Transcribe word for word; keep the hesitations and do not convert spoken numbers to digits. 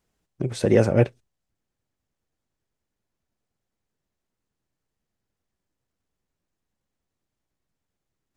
Me gustaría saber.